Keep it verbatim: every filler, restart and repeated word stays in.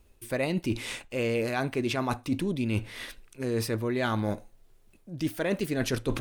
differenti e anche diciamo attitudini, eh, se vogliamo, differenti fino a un certo